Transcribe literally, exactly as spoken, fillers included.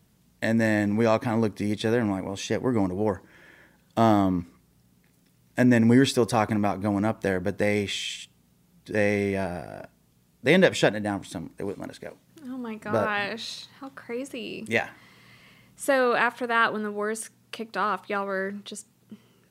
And then we all kind of looked at each other and were like, well, shit, we're going to war. Um, and then we were still talking about going up there, but they, sh they, uh, they ended up shutting it down for some, they wouldn't let us go. Oh my gosh. But, how crazy. Yeah. So after that, when the wars kicked off, y'all were just